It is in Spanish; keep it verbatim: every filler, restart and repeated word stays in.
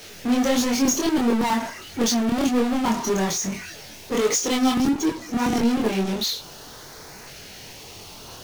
Mientras registran el lugar, los amigos vuelven a activarse, pero extrañamente nada bien de ellos.